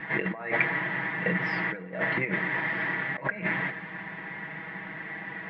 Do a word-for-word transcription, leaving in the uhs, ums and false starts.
if you'd like. It's really up to you. Okay.